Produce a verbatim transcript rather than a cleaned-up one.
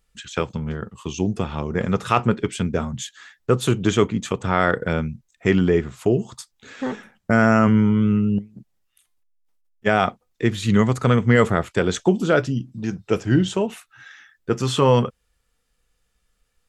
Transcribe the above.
zichzelf dan weer gezond te houden. En dat gaat met ups en downs. Dat is dus ook iets wat haar um, hele leven volgt. Ja. Um, ja, even zien hoor. Wat kan ik nog meer over haar vertellen? Ze komt dus uit die, die, dat Hunshof. Dat was zo